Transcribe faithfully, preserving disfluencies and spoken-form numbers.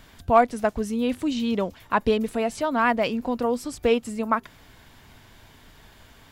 portas da cozinha e fugiram. A P M foi acionada e encontrou os suspeitos em uma